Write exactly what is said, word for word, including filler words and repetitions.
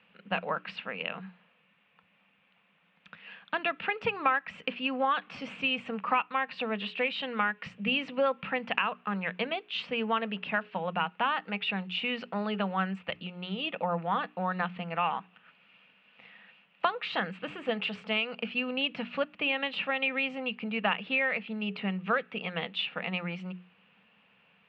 that works for you. Under printing marks, if you want to see some crop marks or registration marks, these will print out on your image, so you want to be careful about that. Make sure and choose only the ones that you need or want, or nothing at all. Functions, this is interesting. If you need to flip the image for any reason, you can do that here. If you need to invert the image for any reason,